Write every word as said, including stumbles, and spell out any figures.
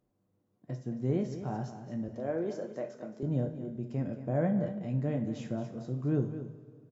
As the days passed and the terrorist attacks continued, it became apparent that anger and distrust also grew.